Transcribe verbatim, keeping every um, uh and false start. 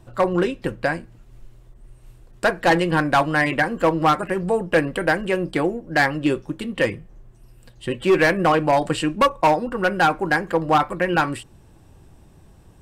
công lý thực tế. Tất cả những hành động này đảng Cộng Hòa có thể vô tình cho đảng Dân Chủ đạn dược của chính trị. Sự chia rẽ nội bộ và sự bất ổn trong lãnh đạo của đảng Cộng Hòa có thể làm